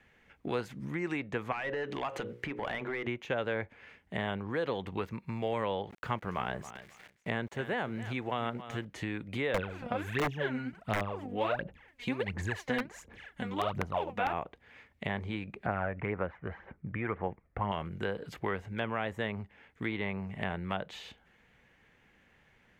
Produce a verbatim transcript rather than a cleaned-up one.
was really divided, lots of people angry at each other, and riddled with moral compromise. And to them, he wanted to give a vision of what human existence and love is all about. And he uh, gave us this beautiful poem that's worth memorizing, reading, and much